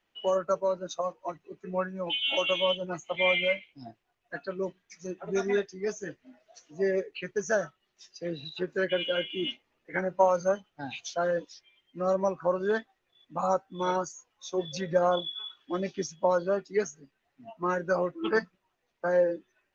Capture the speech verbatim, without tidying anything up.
পরোটা পাওয়া যায়, সব অতি মর্নিং পরোটা পাওয়া যায়, নাস্তা পাওয়া যায়। একটা লোক যে বেরিয়ে ঠিক আছে যে খেতে চায় সেটা এখানকার আর কি এখানে পাওয়া যায়। তাই নর্মাল খরচে ভাত, মাছ, সবজি, ডাল অনেক কিছু পাওয়া যায়, ঠিক আছে মায়ের দেওয়া হোটেলে। তাই